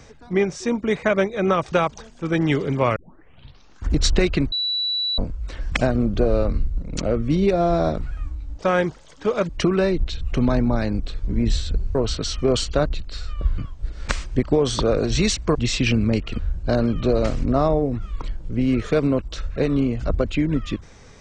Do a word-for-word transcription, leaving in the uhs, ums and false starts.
means simply having enough depth to the new environment. It's taken and uh, we are time to uh, too late to my mind with process was started because uh, this decision making and uh, now we have not any opportunity.